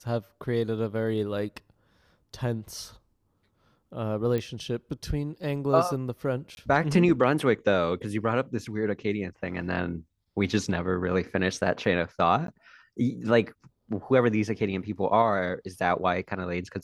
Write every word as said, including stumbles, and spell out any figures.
have created a very like tense uh, relationship between Anglos uh, and the French. Back to New Brunswick though, because you brought up this weird Acadian thing, and then we just never really finished that chain of thought. Like, whoever these Acadian people are, is that why kind of leads? Because